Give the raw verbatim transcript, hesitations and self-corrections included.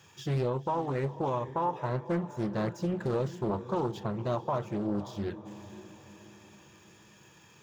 是由包围或包含分子的晶格所构成的化学物质。